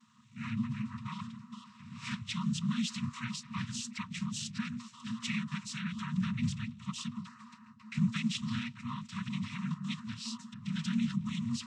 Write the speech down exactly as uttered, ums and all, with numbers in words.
John's most impressed by the structural strength and geographic aerodynamics made possible. Conventional aircraft have an inherent weakness in that only the wings